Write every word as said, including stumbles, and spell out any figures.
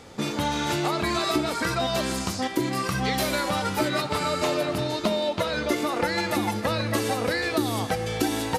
Arriba los vecinos. Y que levante la mano todo el mundo. Palmas arriba, palmas arriba.